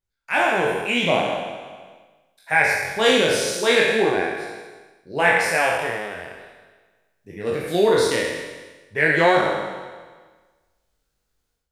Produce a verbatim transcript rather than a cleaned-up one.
I don't know if anybody has played a slate of quarterbacks like South Carolina. If you look at Florida State, their yard